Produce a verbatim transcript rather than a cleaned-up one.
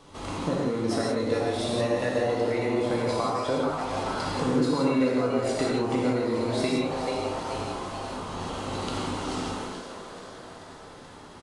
We design it that the variation is faster. This one is still looking at, as you can see.